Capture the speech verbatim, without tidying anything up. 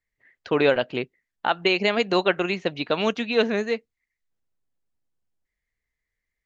थोड़ी और रख ली। अब देख रहे हैं भाई, दो कटोरी सब्जी कम हो चुकी है उसमें से।